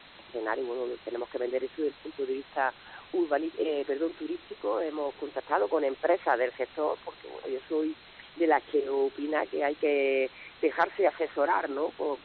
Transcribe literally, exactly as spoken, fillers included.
y bueno, tenemos que vender eso desde el punto de vista urbaní- eh, perdón, turístico. Hemos contactado con empresas del sector, porque bueno, yo soy de las que opina que hay que dejarse asesorar, ¿no?, por,